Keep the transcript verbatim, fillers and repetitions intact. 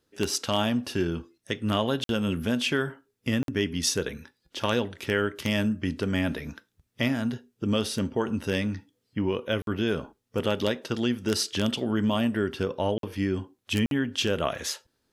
this time to acknowledge an adventure in babysitting. Childcare can be demanding and the most important thing you will ever do. But I'd like to leave this gentle reminder to all of you junior Jedis.